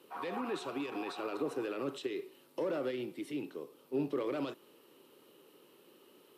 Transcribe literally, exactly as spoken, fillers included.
De lunes a viernes a las doce de la noche, hora veinticinco, un programa...